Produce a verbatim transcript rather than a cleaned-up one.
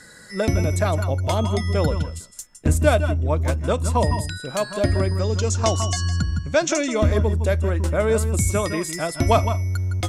live in a town of bondwood villages. Instead, you work at Nook's homes to help decorate villagers' houses. Eventually, you are able to decorate various facilities as well.